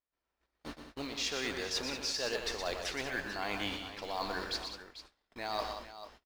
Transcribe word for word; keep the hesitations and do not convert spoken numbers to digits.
let me show you this. I'm going to set it to like three hundred ninety kilometers. Now,